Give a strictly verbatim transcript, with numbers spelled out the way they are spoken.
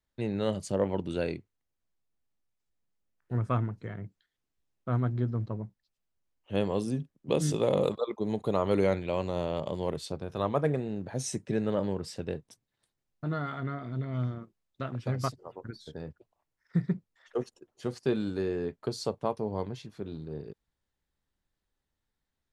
ان انا هتصرف برضه زيه. انا فاهمك يعني، فاهمك جدا طبعا. فاهم قصدي؟ بس مم. ده ده اللي كنت ممكن اعمله يعني لو انا انور السادات. انا عامه كان بحس كتير ان انا انور السادات. انا انا انا لا مش هينفع. بحس ان أنا انور السادات. شفت شفت ال- القصه بتاعته وهو ماشي في ال...